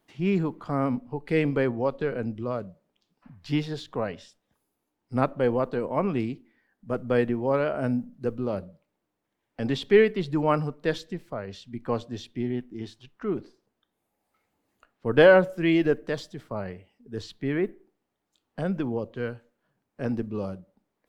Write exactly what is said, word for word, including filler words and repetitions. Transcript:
He who come, who came by water and blood, Jesus Christ, not by water only, but by the water and the blood. And the Spirit is the one who testifies, because the Spirit is the truth. For there are three that testify, the Spirit and the water and the blood,